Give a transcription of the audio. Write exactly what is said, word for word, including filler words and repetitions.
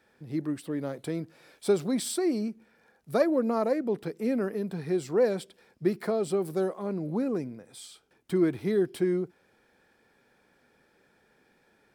Hebrews three nineteen says, we see they were not able to enter into His rest because of their unwillingness to adhere to